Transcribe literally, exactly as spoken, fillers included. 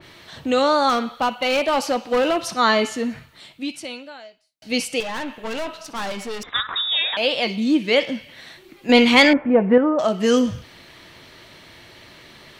noget om Barbados og bryllupsrejse. Vi tænker, at hvis det er en bryllupsrejse, af alligevel. Men han bliver ved og ved.